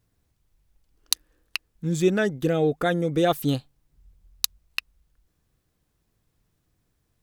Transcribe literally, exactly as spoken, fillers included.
Nzena jra okanyo beafie.